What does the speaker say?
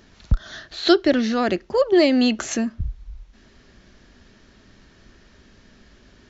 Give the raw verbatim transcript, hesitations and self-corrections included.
супер жорик клубные миксы